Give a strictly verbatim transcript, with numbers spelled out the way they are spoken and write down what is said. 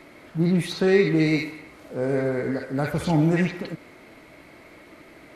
illustrer les, euh, la, la façon mérite,